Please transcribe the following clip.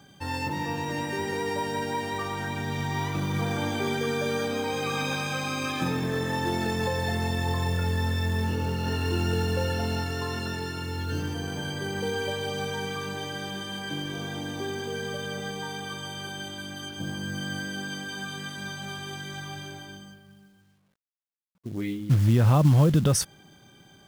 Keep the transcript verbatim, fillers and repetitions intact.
Wir haben heute das